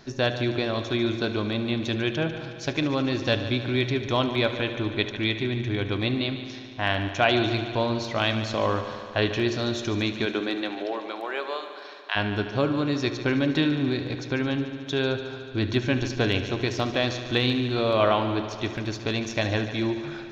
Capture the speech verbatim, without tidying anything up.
is that you can also use the domain name generator. Second one is that be creative. Don't be afraid to get creative into your domain name and try using puns, rhymes or alliterations to make your domain name more memorable. And the third one is experimental experiment uh, with different spellings. Okay, sometimes playing uh, around with different spellings can help you